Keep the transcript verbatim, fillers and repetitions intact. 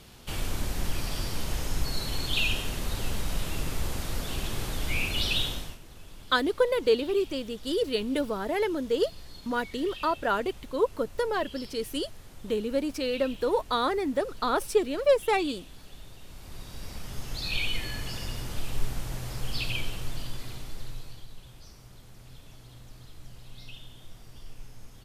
అనుకున్న డెలివరీ తేదీకి రెండు వారాల ముందే మా టీం ఆ ప్రాడక్టుకు కొత్త మార్పులు చేసి, డెలివరీ చేయడంతో ఆనందం, ఆశ్చర్యం వేశాయి.